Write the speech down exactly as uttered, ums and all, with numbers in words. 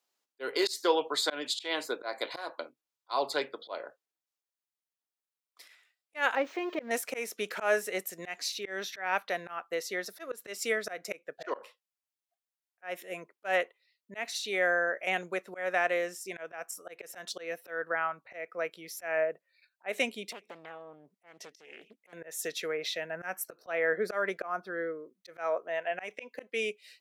there is still a percentage chance that that could happen. I'll take the player. Yeah, I think in this case, because it's next year's draft and not this year's, if it was this year's, I'd take the pick. Sure. I think, but next year, and with where that is, you know, that's like essentially a third round pick, like you said. I think you take the known entity in this situation, and that's the player who's already gone through development, and I think could be